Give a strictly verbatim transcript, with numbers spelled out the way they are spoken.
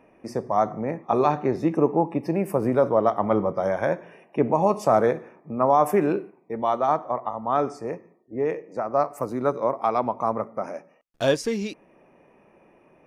इस पाक में अल्लाह के ज़िक्र को कितनी फजीलत वाला अमल बताया है कि बहुत सारे नवाफिल इबादात और अमाल से ये ज़्यादा फजीलत और आला मकाम रखता है। ऐसे ही